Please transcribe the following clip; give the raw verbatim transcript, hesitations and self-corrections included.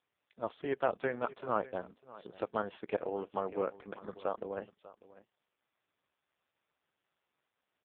I'll see about doing that tonight then, since I've managed to get all of my work commitments out of the way.